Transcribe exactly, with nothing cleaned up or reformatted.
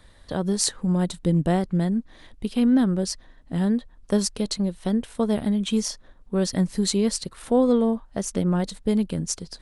Others, who might have been bad men, became members and, thus getting a vent for their energies, were as enthusiastic for the law as they might have been against it.